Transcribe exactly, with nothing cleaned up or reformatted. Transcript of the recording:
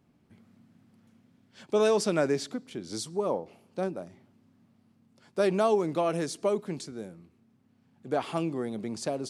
But they also know their scriptures as well, don't they? They know when God has spoken to them about hungering and being satisfied